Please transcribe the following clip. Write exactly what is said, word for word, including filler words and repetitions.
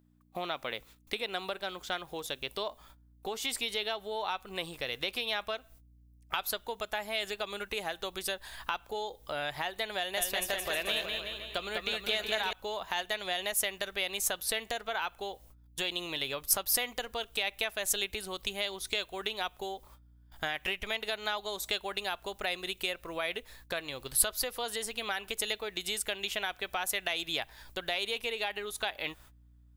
होना पड़े, ठीक है, नंबर का नुकसान हो सके, तो कोशिश कीजिएगा वो आप नहीं करें। देखिए यहाँ पर आप सबको पता है as a community health officer आपको हेल्थ एंड वेलनेस सेंटर पर यानी कम्युनिटी के अंदर आपको हेल्थ एंड वेलनेस सेंटर पे यानी सब सेंटर पर आपको ज्वाइनिंग मिलेगी। और सब सेंटर पर क्या क्या फैसिलिटीज़ होती है उसके अकॉर्डिंग आपको ट्रीटमेंट करना होगा, उसके अकॉर्डिंग आपको प्राइमरी केयर प्रोवाइड करनी होगी। तो सबसे फर्स्ट जैसे कि मान के चले कोई डिजीज कंडीशन आपके पास है डायरिया, तो डायरिया के रिगार्डेड उसका